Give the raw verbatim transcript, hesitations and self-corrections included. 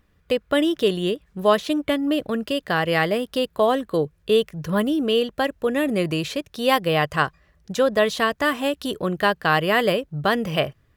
टिप्पणी के लिए वाशिंगटन में उनके कार्यालय के कॉल को एक ध्वनि मेल पर पुनर्निर्देशित किया गया था, जो दर्शाता है कि उनका कार्यालय बंद है।